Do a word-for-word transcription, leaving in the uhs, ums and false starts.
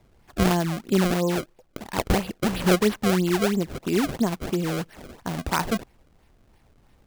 Um, you know, I, I hear this being used as an excuse not to um, process